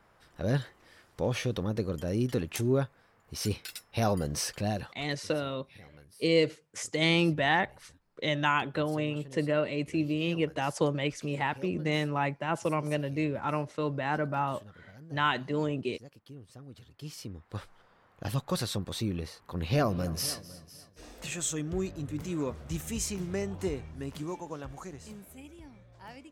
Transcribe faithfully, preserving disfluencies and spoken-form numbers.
A ver, pollo, tomate cortadito, lechuga. Y sí, Hellmann's, claro. And so, if staying back and not going to go ATVing, if that's what makes me happy, then like that's what I'm gonna do. I don't feel bad about not doing it. Las dos cosas son posibles con Hellmann's. Yo soy muy intuitivo. Difícilmente me equivoco con las mujeres. ¿En serio?